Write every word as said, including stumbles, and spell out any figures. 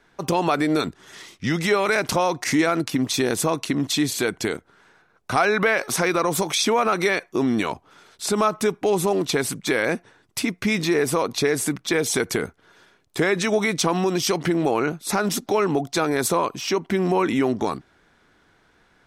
더 맛있는 육 개월에 더 귀한 김치에서 김치 세트, 갈배 사이다로 속 시원하게 음료, 스마트 뽀송 제습제 티피지에서 제습제 세트, 돼지고기 전문 쇼핑몰 산수골 목장에서 쇼핑몰 이용권,